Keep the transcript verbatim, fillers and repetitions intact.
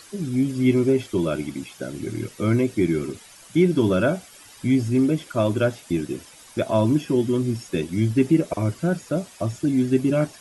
yüz yirmi beş dolar gibi işlem görüyor. Örnek veriyorum. bir dolara yüz yirmi beş kaldıraç girdi ve almış olduğun hisse yüzde bir artarsa aslında yüzde bir artık